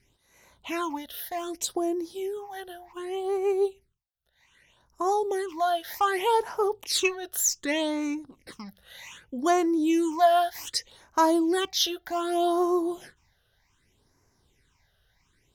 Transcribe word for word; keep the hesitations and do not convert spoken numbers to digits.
how it felt when you went away. All my life I had hoped you would stay. When you left, I let you go.